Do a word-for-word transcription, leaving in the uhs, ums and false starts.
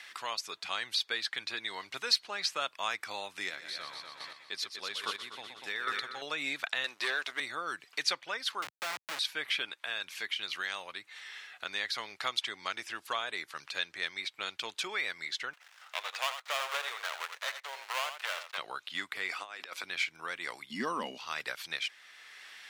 across the time-space continuum to this place that I call the X Zone. It's a place where people dare to believe and dare to be heard. It's a place where fact is fiction and fiction is reality. And the X Zone comes to Monday through Friday from ten p.m. Eastern until two a.m. Eastern on the Talkstar Radio Network, X Zone Broadcast Network, U K High Definition Radio, Euro High Definition.